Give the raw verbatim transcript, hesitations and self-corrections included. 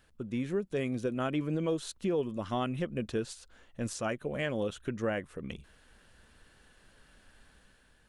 But these were things that not even the most skilled of the Han hypnotists and psychoanalysts could drag from me.